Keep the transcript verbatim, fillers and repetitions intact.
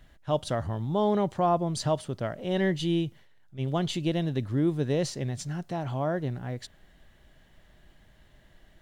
helps our hormonal problems, helps with our energy. I mean, once you get into the groove of this, and it's not that hard, and I